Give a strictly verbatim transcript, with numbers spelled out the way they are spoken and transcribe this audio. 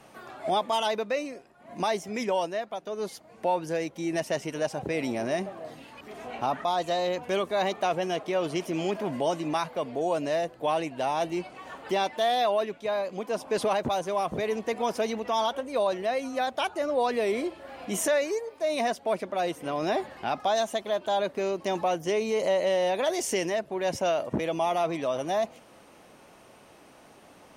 Uma Paraíba bem mais melhor, né? Para todos os povos aí que necessitam dessa feirinha, né? Rapaz, é, pelo que a gente tá vendo aqui, é os itens muito bons, de marca boa, né? Qualidade. Tem até óleo que muitas pessoas vão fazer uma feira e não tem condição de botar uma lata de óleo, né? E já tá tendo óleo aí. Isso aí não tem resposta para isso não, né? Rapaz, a secretária, que eu tenho para dizer é, é agradecer, né? Por essa feira maravilhosa, né?